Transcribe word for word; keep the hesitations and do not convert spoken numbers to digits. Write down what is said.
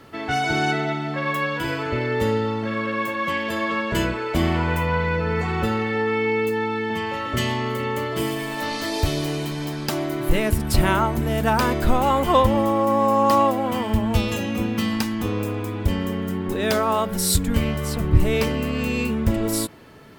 There's a town that I call home, where all the streets are paved